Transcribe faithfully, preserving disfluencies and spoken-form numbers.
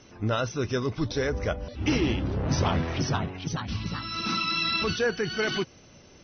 Nastavak jednog početka i... Zajr, zajr, zajr, zajr. Početak prepočetka.